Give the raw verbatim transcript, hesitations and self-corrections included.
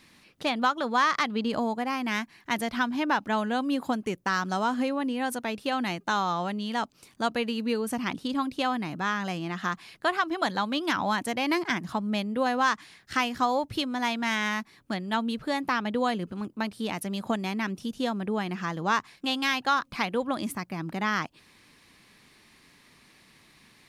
เขียนบล็อกหรือว่าอัดวิดีโอก็ได้นะอาจจะทำให้แบบเราเริ่มมีคนติดตามแล้วว่าเฮ้ยวันนี้เราจะไปเที่ยวไหนต่อวันนี้เราเราไปรีวิวสถานที่ท่องเที่ยวไหนบ้างอะไรอย่างเงี้ยนะคะก็ทำให้เหมือนเราไม่เหงาอ่ะจะได้นั่งอ่านคอมเมนต์ด้วยว่าใครเขาพิมพ์อะไรมาเหมือนเรามีเพื่อนตามมาด้วยหรือบางทีอาจจะมีคนแนะนำที่เที่ยวมาด้วยนะคะหรือว่าง่ายๆก็ถ่ายรูปลง Instagram ก็ได้